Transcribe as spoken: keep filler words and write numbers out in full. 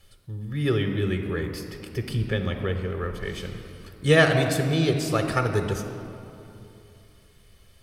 Really, really great to, to keep in like regular rotation. Yeah, I mean, to me, it's like kind of the def-